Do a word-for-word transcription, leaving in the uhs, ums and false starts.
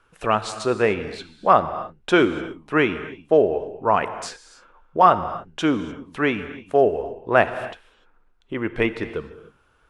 Thrusts are these. One, two, three, four, right. One, two, three, four, left. He repeated them.